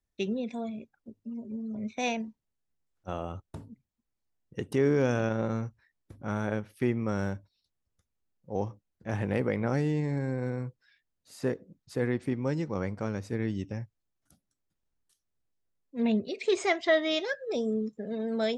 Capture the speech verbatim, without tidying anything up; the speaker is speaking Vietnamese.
chính vậy thôi. Muốn xem. Ờ. Vậy chứ ờ, à, phim mà ủa à, hồi nãy bạn nói ờ, se series phim mới nhất mà bạn coi là series gì ta? Mình ít khi xem series lắm, mình mới